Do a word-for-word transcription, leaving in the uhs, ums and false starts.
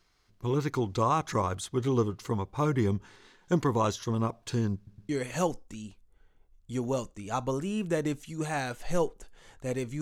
Political diatribes were delivered from a podium, improvised from an upturned, "You're healthy, you're wealthy. I believe that if you have health, that if you